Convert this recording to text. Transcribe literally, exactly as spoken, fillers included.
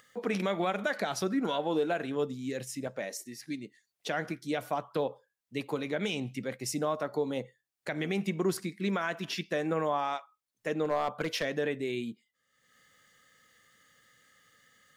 prima, guarda caso, di nuovo dell'arrivo di Yersinia Pestis, quindi c'è anche chi ha fatto dei collegamenti, perché si nota come cambiamenti bruschi climatici tendono a, tendono a precedere dei